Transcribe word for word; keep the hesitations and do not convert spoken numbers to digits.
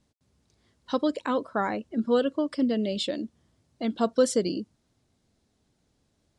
Public outcry and political condemnation and publicity